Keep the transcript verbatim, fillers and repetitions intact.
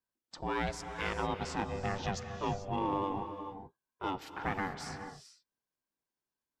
twice, and all of a sudden there's just a wall of critters.